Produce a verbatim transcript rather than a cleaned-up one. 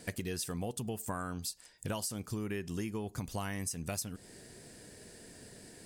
executives from multiple firms. It also included legal, compliance, investment